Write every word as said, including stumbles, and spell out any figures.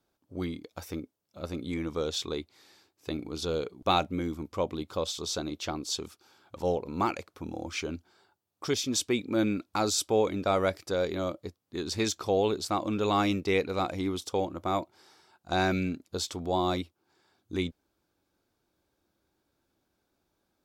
we, I think, I think universally think was a bad move and probably cost us any chance of, of automatic promotion. Christian Speakman, as sporting director, you know, it, it was his call. It's that underlying data that he was talking about um, as to why Leeds